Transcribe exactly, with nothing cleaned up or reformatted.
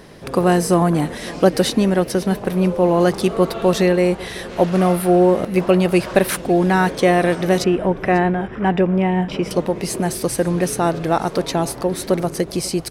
V takové zóně. V letošním roce jsme v prvním pololetí podpořili obnovu výplňových prvků, nátěr, dveří, oken na domě číslo popisné sto sedmdesát dva, a to částkou sto dvacet tisíc.